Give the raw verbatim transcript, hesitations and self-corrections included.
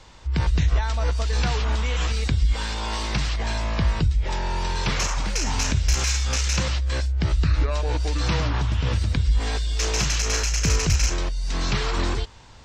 Y'all motherfuckers know who this is. Y'all motherfuckers know.